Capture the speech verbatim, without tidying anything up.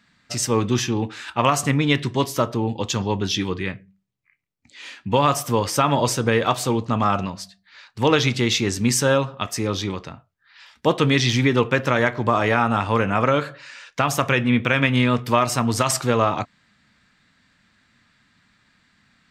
si svoju dušu a vlastne minie tú podstatu, o čom vôbec život je. Bohatstvo samo o sebe je absolútna márnosť. Dôležitejší je zmysel a cieľ života. Potom Ježiš vyviedol Petra, Jakuba a Jána hore na vrch, tam sa pred nimi premenil, tvár sa mu zaskvela